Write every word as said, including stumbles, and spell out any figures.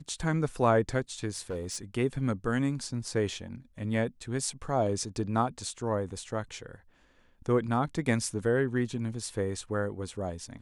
Each time the fly touched his face, it gave him a burning sensation, and yet, to his surprise, it did not destroy the structure, though it knocked against the very region of his face where it was rising.